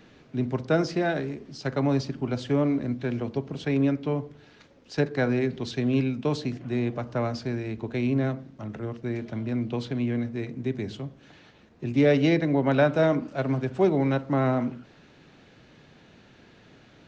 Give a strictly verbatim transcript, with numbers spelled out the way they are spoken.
La importancia, eh, sacamos de circulación entre los dos procedimientos cerca de doce mil dosis de pasta base de cocaína, alrededor de también doce millones de, de pesos. El día de ayer en Guamalata, armas de fuego, un arma